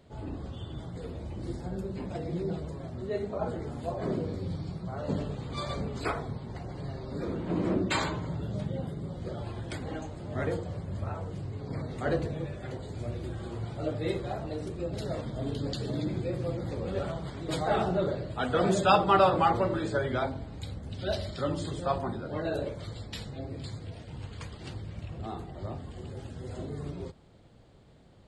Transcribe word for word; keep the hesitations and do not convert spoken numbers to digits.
ಆ drum stop ಮಾಡೋರು ಮಾಡ್ಕೊಂಡ್ಬಿಡಿ sir. ಈಗ ಡ್ರಮ್ಸ್ ಸ್ಟಾಪ್ ಮಾಡಿದ್ದಾರೆ. ಹಾ, ಹಲೋ.